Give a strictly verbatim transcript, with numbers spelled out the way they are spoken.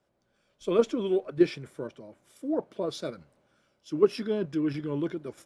So let's do a little addition first off. four plus seven. So what you're going to do is you're going to look at the